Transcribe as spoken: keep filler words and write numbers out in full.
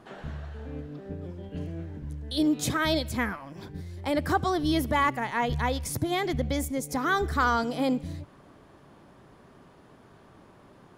in Chinatown. And a couple of years back, I, I, I expanded the business to Hong Kong, and